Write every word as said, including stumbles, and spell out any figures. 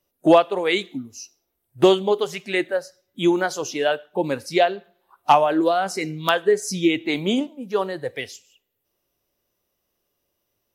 cuatro vehículos, dos motocicletas y una sociedad comercial avaluadas en más de siete mil millones de pesos.